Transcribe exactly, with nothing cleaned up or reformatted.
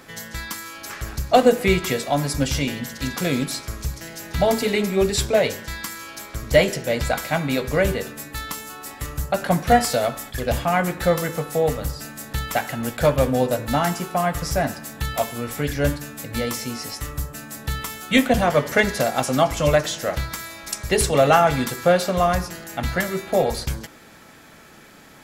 Other features on this machine includes multilingual display, database that can be upgraded, a compressor with a high recovery performance that can recover more than ninety-five percent of the refrigerant in the A C system. You can have a printer as an optional extra. This will allow you to personalize and print reports